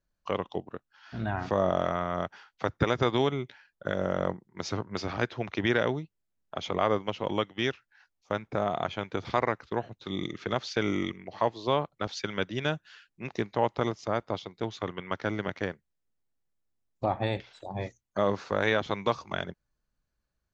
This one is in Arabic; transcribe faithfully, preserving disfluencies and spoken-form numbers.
القاهرة الكبرى. ف... نعم. فالتلاتة دول آه، مسا- مساحتهم كبيرة قوي عشان العدد ما شاء الله كبير. فأنت عشان تتحرك تروح تل- في نفس المحافظة نفس المدينة ممكن تقعد ثلاث ساعات عشان توصل من مكان لمكان. صحيح صحيح. آه، فهي عشان ضخمة يعني.